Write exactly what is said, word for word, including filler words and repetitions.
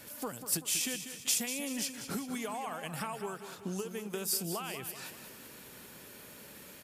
difference. It should change who we are and how we're living this life.